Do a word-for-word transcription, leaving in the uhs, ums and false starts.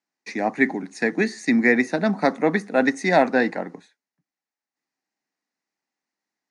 აფრიკული ცეკვის, სიმღერისა და მხატვრობის ტრადიცია არ დაიკარგოს.